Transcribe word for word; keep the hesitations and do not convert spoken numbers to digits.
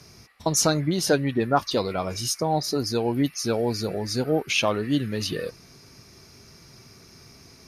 trente-cinq BIS avenue des Martyrs de la Résistance, zéro huit, zéro zéro zéro Charleville-Mézières